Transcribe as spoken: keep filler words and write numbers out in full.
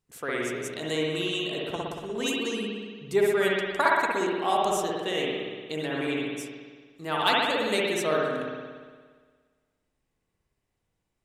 phrases, and they mean a completely different, practically opposite thing in their meanings. Now, I couldn't make this argument